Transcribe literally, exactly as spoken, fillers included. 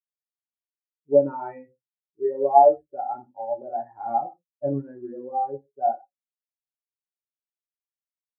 when I realize that I'm all that I have, and when I realize that